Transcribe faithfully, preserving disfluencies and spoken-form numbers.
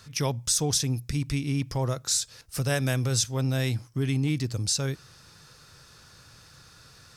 job sourcing P P E products for their members when they really needed them. So